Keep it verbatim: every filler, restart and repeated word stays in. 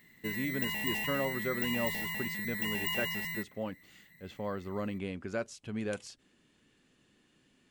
Because even his, his turnovers, everything else is pretty significantly to Texas at this point as far as the running game. Because that's, to me, that's